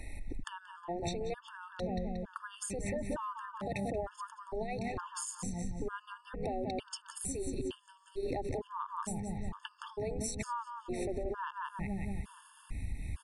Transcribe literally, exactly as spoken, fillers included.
Approaching the boat, Grace and her father put forth from the lighthouse, running the boat into the sea in the lee of the rocks, and pulling strongly for the wreck.